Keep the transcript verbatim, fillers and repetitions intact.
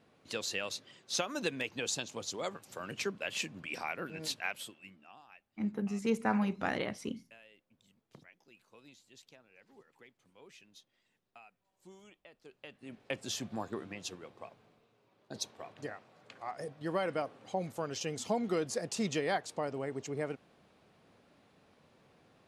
retail sales. Some of them make no sense whatsoever. Furniture, that shouldn't be hotter. That's absolutely not. Entonces sí está muy padre así. Uh, frankly, clothing's discounted everywhere. Great promotions. Uh, food at the, at the at the supermarket remains a real problem. That's a problem. Yeah. Uh, you're right about home furnishings. Home goods at T J X, by the way, which we haven't